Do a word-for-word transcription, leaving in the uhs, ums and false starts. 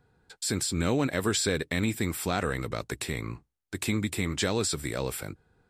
Since no one ever said anything flattering about the king, the king became jealous of the elephant,